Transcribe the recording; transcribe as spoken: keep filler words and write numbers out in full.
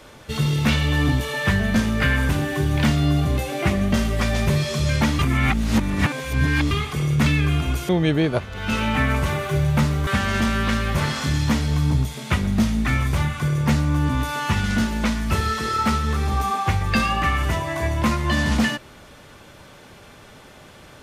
Nu mi vida.